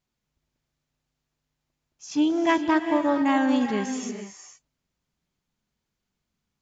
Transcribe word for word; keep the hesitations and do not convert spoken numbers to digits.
新型コロナウイルス